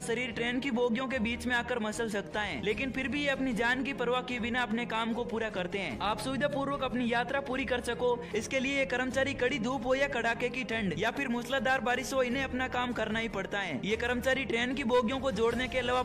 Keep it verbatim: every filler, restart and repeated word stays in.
शरीर ट्रेन की बोगियों के बीच में आकर मसल सकता है, लेकिन फिर भी ये अपनी जान की परवाह किए बिना अपने काम को पूरा करते हैं। आप सुविधा पूर्वक अपनी यात्रा पूरी कर सको, इसके लिए ये कर्मचारी कड़ी धूप हो या कड़ाके की ठंड या फिर मूसलाधार बारिश हो, इन्हें अपना काम करना ही पड़ता है। ये कर्मचारी ट्रेन की बोगियों को जोड़ने के अलावा